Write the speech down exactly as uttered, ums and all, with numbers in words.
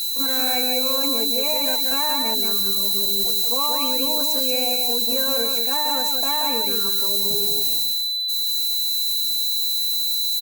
Неделя в каменном лугу, твои русые кудерышка растают на полу.